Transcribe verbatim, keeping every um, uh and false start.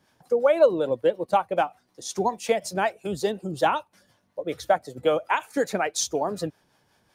to wait a little bit. We'll talk about the storm chance tonight, who's in, who's out, what we expect as we go after tonight's storms. And